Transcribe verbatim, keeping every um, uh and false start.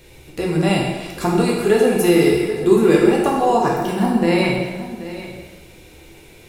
때문에 감독이 그래서 이제 노를 외로 했던 것 같긴 한데